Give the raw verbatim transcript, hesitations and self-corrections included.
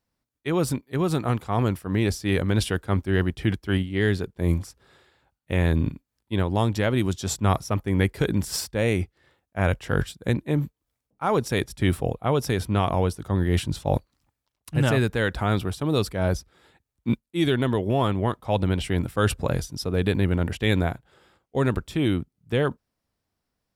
it wasn't it wasn't uncommon for me to see a minister come through every two to three years at things. And, you know, longevity was just not something. They couldn't stay at a church. And and I would say it's twofold. I would say it's not always the congregation's fault. I'd no. say that there are times where some of those guys either, number one, weren't called to ministry in the first place, and so they didn't even understand that. Or number two, they're